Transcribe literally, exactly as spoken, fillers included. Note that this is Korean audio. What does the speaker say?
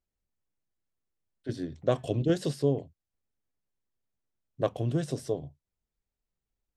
그지? 나 검도했었어. 나 검도했었어.